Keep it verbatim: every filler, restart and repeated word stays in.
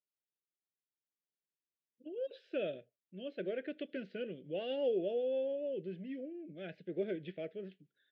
Nossa! Nossa, agora que eu tô pensando, uau, uau, uau, uau, uau, dois mil e um. Ah, você pegou de fato